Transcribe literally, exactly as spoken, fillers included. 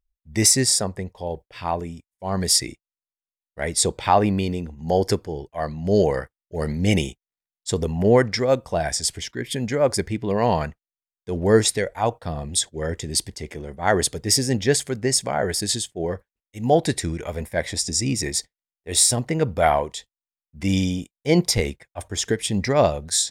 This is something called polypharmacy, right? So poly meaning multiple or more or many. So the more drug classes, prescription drugs that people are on, the worse their outcomes were to this particular virus. But this isn't just for this virus. This is for a multitude of infectious diseases. There's something about the intake of prescription drugs